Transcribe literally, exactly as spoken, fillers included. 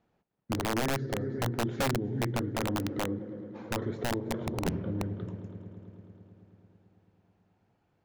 El protagonista es impulsivo y temperamental, arrestado por su comportamiento.